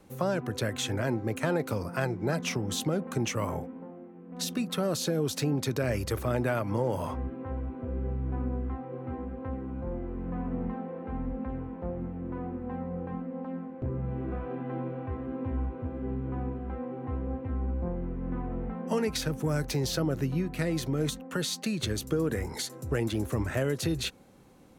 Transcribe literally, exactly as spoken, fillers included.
fire protection and mechanical and natural smoke control. Speak to our sales team today to find out more. Onyx have worked in some of the U K's most prestigious buildings, ranging from heritage